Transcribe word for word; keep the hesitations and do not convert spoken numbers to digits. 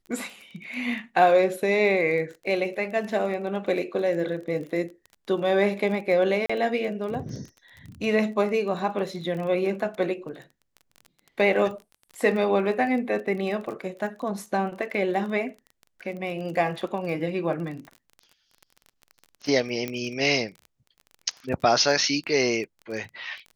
Sí, a veces él está enganchado viendo una película y de repente tú me ves que me quedo lela viéndola y después digo, ah, pero si yo no veía estas películas. Pero se me vuelve tan entretenido porque es tan constante que él las ve que me engancho con ellas igualmente. Sí, a mí, a mí me, me pasa así que, pues,